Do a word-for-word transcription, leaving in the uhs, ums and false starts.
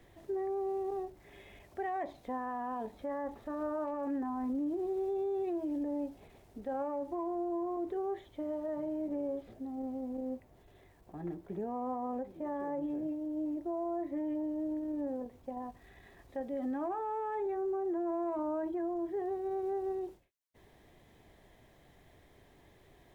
Прощався со мною, милий, до будущей весны. Он клялся и божился с одною мною жить.